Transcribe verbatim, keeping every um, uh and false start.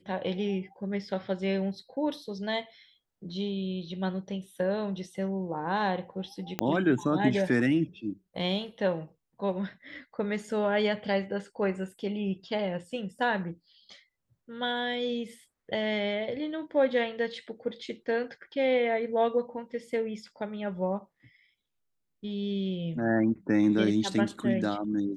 tá- ele começou a fazer uns cursos, né, de, de manutenção de celular, curso de Olha só que culinária. diferente. É, então, como- começou a ir atrás das coisas que ele quer, assim, sabe? Mas é, ele não pôde ainda, tipo, curtir tanto, porque aí logo aconteceu isso com a minha avó e É, entendo, a ele tá gente tem que bastante. cuidar mesmo.